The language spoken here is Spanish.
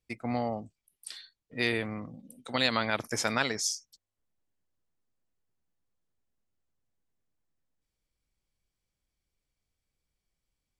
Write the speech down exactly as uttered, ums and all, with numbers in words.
así como, em, ¿cómo le llaman? Artesanales.